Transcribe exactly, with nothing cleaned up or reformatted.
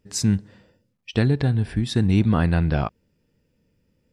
Stelle deine Füße nebeneinander.